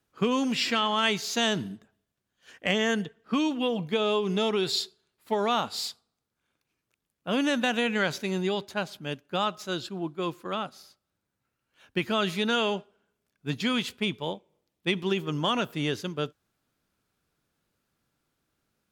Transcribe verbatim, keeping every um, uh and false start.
Whom shall I send? And who will go, notice, for us? Now, isn't that interesting? In the Old Testament, God says who will go for us. Because, you know, the Jewish people, they believe in monotheism, but